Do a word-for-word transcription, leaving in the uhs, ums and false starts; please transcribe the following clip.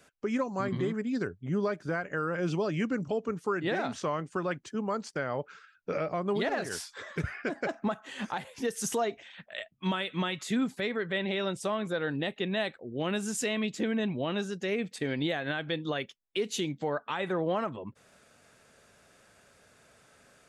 but you don't mind mm-hmm. David either. You like that era as well. You've been hoping for a yeah. Dame song for like two months now uh, on the wheel. Yes. my, I, it's just like my my two favorite Van Halen songs that are neck and neck. One is a Sammy tune and one is a Dave tune. Yeah, and I've been like itching for either one of them.